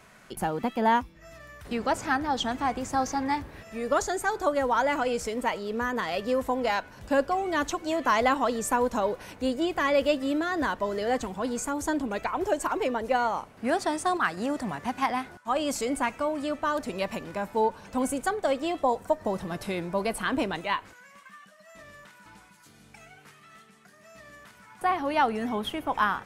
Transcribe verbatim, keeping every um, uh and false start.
就得㗎啦。如果產後想快啲收身呢？如果想收肚嘅話咧，可以選擇 Emana 嘅腰封嘅，佢嘅高壓束腰帶咧可以收肚，而意大利嘅 Emana 布料咧仲可以收身同埋減退橙皮紋㗎。如果想收埋腰同埋 pat pat 咧，可以選擇高腰包臀嘅平腳褲，同時針對腰部、腹部同埋臀部嘅橙皮紋㗎。真係好柔軟，好舒服啊！